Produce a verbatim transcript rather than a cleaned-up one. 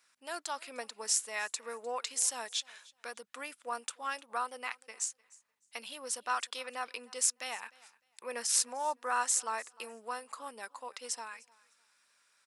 No document was there to reward his search but the brief one twined round the necklace, and he was about giving up in despair when a small brass slide in one corner caught his eye.